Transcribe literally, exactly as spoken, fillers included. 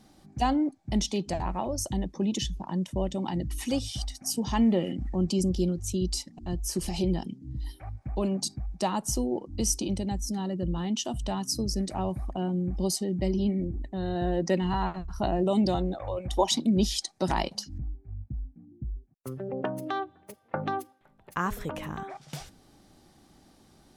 Dann entsteht daraus eine politische Verantwortung, eine Pflicht zu handeln und diesen Genozid äh, zu verhindern. Und dazu ist die internationale Gemeinschaft, dazu sind auch ähm, Brüssel, Berlin, äh, Den Haag, äh, London und Washington nicht bereit. Afrika.